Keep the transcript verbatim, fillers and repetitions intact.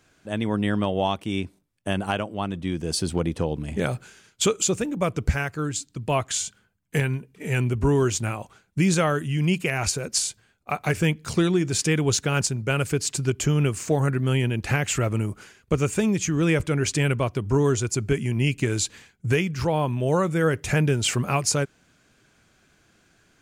anywhere near Milwaukee, and I don't want to do this, is what he told me. Yeah. So so think about the Packers, the Bucks, and and the Brewers now. These are unique assets. I think clearly the state of Wisconsin benefits to the tune of four hundred million dollars in tax revenue. But the thing that you really have to understand about the Brewers that's a bit unique is they draw more of their attendance from outside.